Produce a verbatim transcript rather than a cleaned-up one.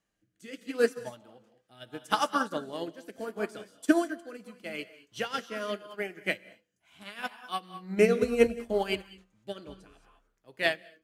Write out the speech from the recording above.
ridiculous bundle. Uh, the toppers alone, just the coin quick stuff, two hundred twenty-two K, Josh Allen, three hundred K. Half a million coin bundle top, okay?